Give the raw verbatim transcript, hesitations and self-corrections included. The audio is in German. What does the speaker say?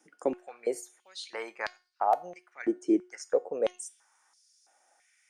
Kompromissvorschläge haben die Qualität des Dokuments